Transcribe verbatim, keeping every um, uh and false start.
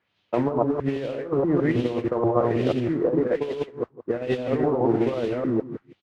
amaze y'ibintu bikamuha ya ya ya uburwayi